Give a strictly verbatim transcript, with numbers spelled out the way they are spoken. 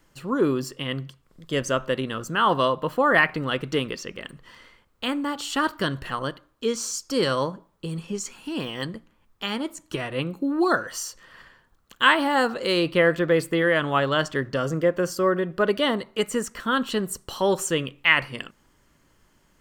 ruse and gives up that he knows Malvo before acting like a dingus again. And that shotgun pellet is still in his hand, and it's getting worse. I have a character-based theory on why Lester doesn't get this sorted, but again, it's his conscience pulsing at him.